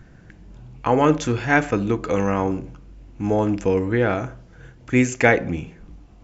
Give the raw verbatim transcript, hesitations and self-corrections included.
I want to Have A Look around Monrovia Please Guide Me